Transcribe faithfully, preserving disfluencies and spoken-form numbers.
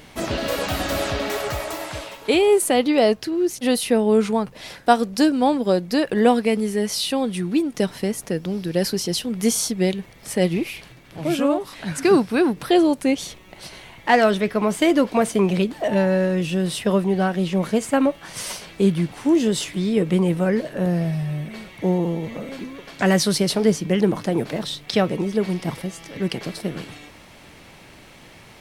Et salut à tous, je suis rejointe par deux membres de l'organisation du Winterfest, donc de l'association Décibel. Salut. Bonjour. Est-ce que vous pouvez vous présenter ? Alors je vais commencer, donc moi c'est Ingrid, euh, je suis revenue dans la région récemment et du coup je suis bénévole euh, au, à l'association Décibel de Mortagne-au-Perche qui organise le Winterfest le quatorze février.